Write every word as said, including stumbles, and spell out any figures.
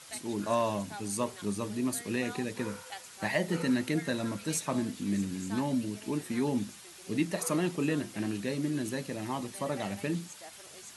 مسؤول، اه بالظبط بالظبط، دي مسؤوليه كده كده. فحته انك انت لما بتصحى من من النوم وتقول في يوم، ودي بتحصل لنا كلنا، انا مش جاي مني اذاكر، انا هقعد اتفرج على فيلم.